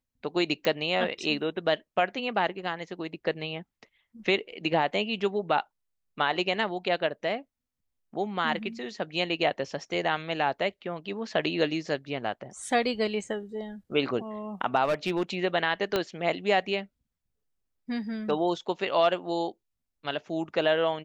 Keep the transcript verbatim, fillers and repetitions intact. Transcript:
तो कोई दिक्कत नहीं है, अच्छा। एक दो तो बर- पढ़ते ही हैं बाहर के खाने से, कोई दिक्कत नहीं है। फिर दिखाते हैं कि जो वो बा- मालिक है ना, वो क्या करता है, वो मार्केट हम्म। से जो सब्जियां लेके आता है सस्ते दाम में लाता है, क्योंकि वो सड़ी गली सब्जियां लाता है। सड़ी गली सब्जियां। बिल्कुल। ओ। अब बावर्ची वो चीजें बनाते हैं तो स्मेल भी आती है, हम्म तो हम्म। वो उसको फिर और वो मतलब फूड कलर और उन